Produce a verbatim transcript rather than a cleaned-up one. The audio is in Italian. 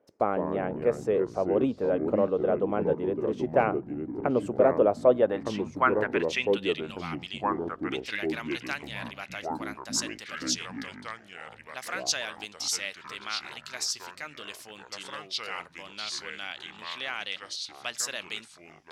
Spagna, anche se favorite dal crollo della domanda di elettricità, hanno superato la soglia del cinquanta per cento di rinnovabili, mentre la Gran Bretagna è arrivata al quarantasette per cento. La Francia è al ventisette per cento, ma riclassificando le fonti low carbon con il nucleare balzerebbe in